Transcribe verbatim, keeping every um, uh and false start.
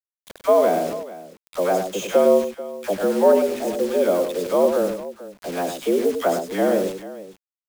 Torad, go back to show that her morning has been remote is over, and that she will press Mary.